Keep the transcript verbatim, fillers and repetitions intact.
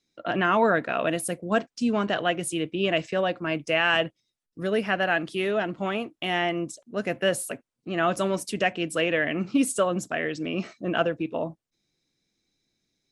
an hour ago. And it's like, what do you want that legacy to be? And I feel like my dad really had that on cue, on point. And look at this, like, you know, it's almost two decades later and he still inspires me and other people.